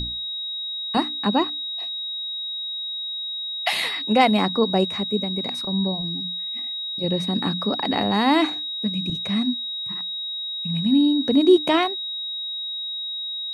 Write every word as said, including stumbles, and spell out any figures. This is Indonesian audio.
Hah? Apa? Enggak nih, aku baik hati dan tidak sombong. Jurusan aku adalah pendidikan. Kak. Ding, ding, ding, ding. Pendidikan.